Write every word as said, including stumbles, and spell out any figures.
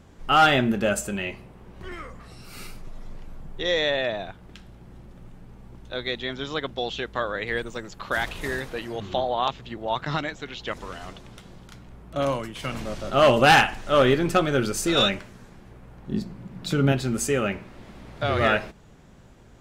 I am the destiny. Yeah. Okay, James, there's like a bullshit part right here. There's like this crack here that you will fall off if you walk on it, so just jump around. Oh, you're showing about that. Oh, that. Oh, you didn't tell me there's a ceiling. You should have mentioned the ceiling. Oh, yeah.